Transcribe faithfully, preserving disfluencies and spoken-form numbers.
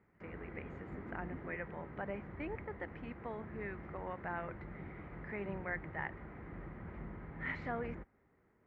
daily basis. It's unavoidable. But I think that the people who go about creating work that, shall we